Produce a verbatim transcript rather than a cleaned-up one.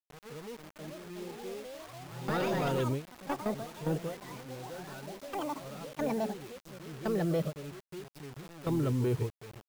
प्रमुख कंपनियों के बारे में कम लंबे हो कम लंबे हो कम लंबे होते हैं।